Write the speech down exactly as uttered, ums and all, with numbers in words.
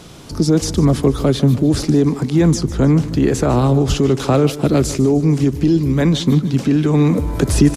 Gesetzt, um erfolgreich im Berufsleben agieren zu können. Die S R H Hochschule Calw hat als Slogan: Wir bilden Menschen. Die Bildung bezieht